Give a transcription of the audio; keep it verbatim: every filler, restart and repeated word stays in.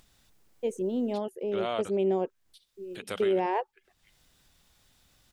y niños, eh, pues Claro, menor qué eh, de terrible. edad.